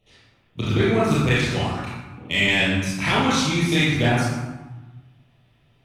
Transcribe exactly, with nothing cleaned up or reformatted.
But the big one's the pitch clock. And how much do you think that's